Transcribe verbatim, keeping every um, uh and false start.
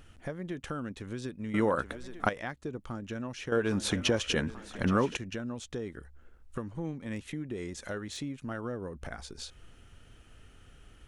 Having determined to visit New York, I acted upon General Sheridan's suggestion and wrote to General Stager, from whom in a few days I received my railroad passes.